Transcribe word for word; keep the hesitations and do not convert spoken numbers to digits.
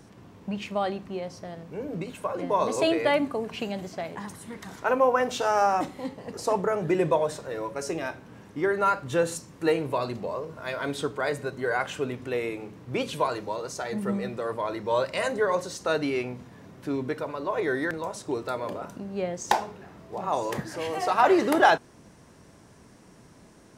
Beach volley P S L. Mm, beach volleyball, yeah. The same okay. time, coaching on the side. Alam mo, Wench, uh, sobrang bilib ako sa iyo kasi nga, you're not just playing volleyball. I I'm surprised that you're actually playing beach volleyball aside mm-hmm. from indoor volleyball, and you're also studying to become a lawyer. You're in law school, tama ba? Yes. Wow. So, so how do you do that?